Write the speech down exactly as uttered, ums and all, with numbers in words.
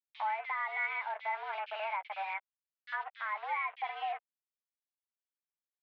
Oil डालना है और गर्म होने के लिए रख देना। अब आलू ऐड करेंगे।